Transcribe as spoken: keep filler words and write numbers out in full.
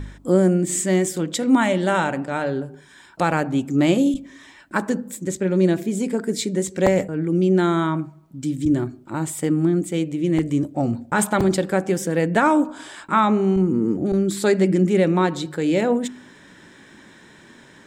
În sensul cel mai larg al paradigmei, atât despre lumină fizică, cât și despre lumina divină, a semânței divine din om. Asta am încercat eu să redau, am un soi de gândire magică eu.